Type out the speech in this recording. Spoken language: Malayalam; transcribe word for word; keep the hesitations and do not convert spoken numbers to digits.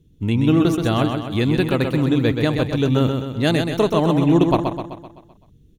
നിങ്ങളുടെ സ്റ്റാൾ എന്റെ കടയ്ക്ക് മുന്നിൽ വെക്കാൻ പറ്റില്ലെന്ന് ഞാൻ എത്ര തവണ നിങ്ങളോട് പറഞ്ഞു.